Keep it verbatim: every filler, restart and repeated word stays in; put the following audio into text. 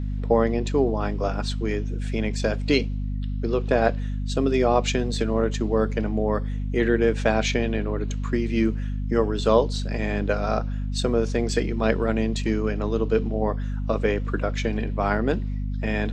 pouring into a wine glass with Phoenix F D. We looked at some of the options in order to work in a more iterative fashion in order to preview your results, and uh, some of the things that you might run into in a little bit more of a production environment. And